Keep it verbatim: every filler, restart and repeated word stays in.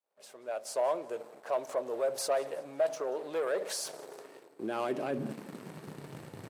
from that song that come from the website Metro Lyrics. Now, I, I